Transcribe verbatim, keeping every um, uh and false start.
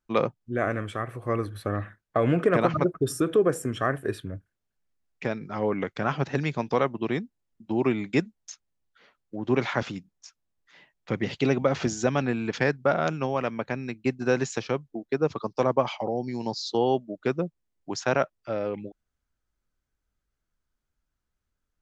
لا. لا انا مش عارفه خالص بصراحة، او ممكن كان اكون احمد عارف قصته بس مش عارف اسمه. كان هقول لك، كان احمد حلمي كان طالع بدورين، دور الجد ودور الحفيد. فبيحكي لك بقى في الزمن اللي فات بقى، ان هو لما كان الجد ده لسه شاب وكده، فكان طالع بقى حرامي ونصاب وكده، وسرق آه،